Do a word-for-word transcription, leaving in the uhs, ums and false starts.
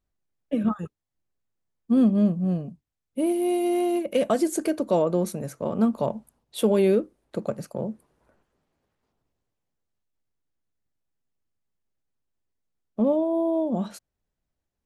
はいはい。うんうんうん。えー、え、味付けとかはどうするんですか？なんか、醤油とかですか？おー、あ、